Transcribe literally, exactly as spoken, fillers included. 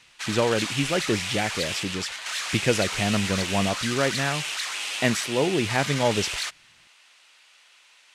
He's already, he's like this jackass who just, because I can, I'm going to one-up you right now. And slowly having all this